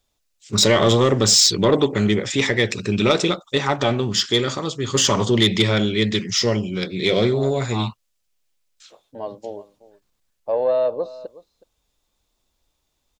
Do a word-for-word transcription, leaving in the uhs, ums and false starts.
مشاريع اصغر، بس برضه كان بيبقى فيه حاجات. لكن دلوقتي لا، اي حد عنده مشكله خلاص بيخش على طول يديها، يدي المشروع للاي اي وهو هي. مظبوط. هو بص،